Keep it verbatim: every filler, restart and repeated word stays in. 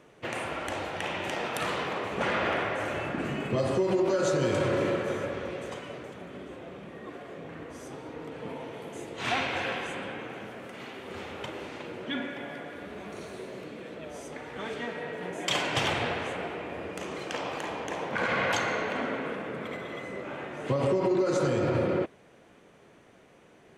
Подход удачный. Подход удачный.